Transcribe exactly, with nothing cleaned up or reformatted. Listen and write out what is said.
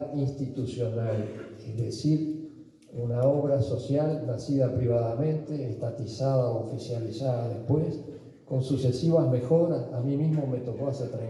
institucional, es decir, una obra social nacida privadamente, estatizada o oficializada después, con sucesivas mejoras. A mí mismo me tocó hace treinta